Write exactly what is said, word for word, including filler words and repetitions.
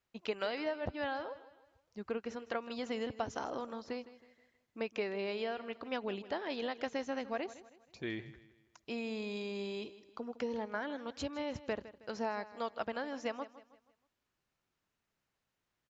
y que no debí de haber llorado. Yo creo que son traumillas ahí del pasado, no sé. Me quedé ahí a dormir con mi abuelita, ahí en la casa esa de Juárez. Sí. Y como que de la nada en la noche me desperté, o sea, no, apenas nos hacíamos